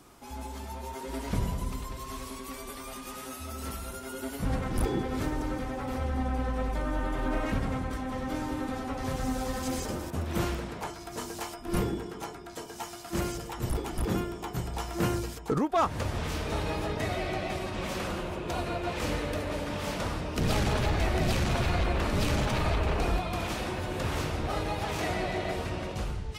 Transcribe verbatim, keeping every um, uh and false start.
रूपा,